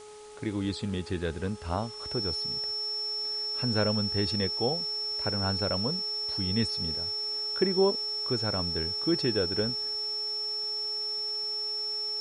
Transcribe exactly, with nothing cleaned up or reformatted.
그리고 예수님의 제자들은 다 흩어졌습니다. 한 사람은 배신했고 다른 한 사람은 부인했습니다. 그리고 그 사람들, 그 제자들은